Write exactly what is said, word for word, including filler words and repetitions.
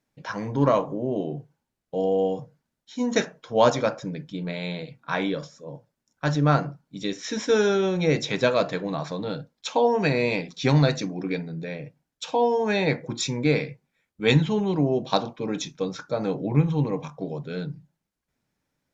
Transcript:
당돌하고 어, 흰색 도화지 같은 느낌의 아이였어. 하지만 이제 스승의 제자가 되고 나서는 처음에 기억날지 모르겠는데 처음에 고친 게 왼손으로 바둑돌을 짓던 습관을 오른손으로 바꾸거든.